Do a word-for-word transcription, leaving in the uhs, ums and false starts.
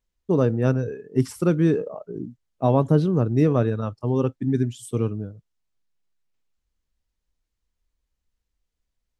Dolayı mı? Yani ekstra bir e, avantajım var. Niye var yani abi? Tam olarak bilmediğim için soruyorum yani.